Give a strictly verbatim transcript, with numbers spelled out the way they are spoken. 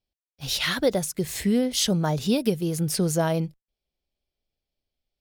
Ich habe das Gefühl, schon mal hier gewesen zu sein.